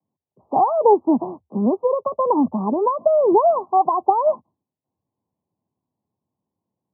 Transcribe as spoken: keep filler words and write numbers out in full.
そうです。気にすることなんかありませんよ、おばさん。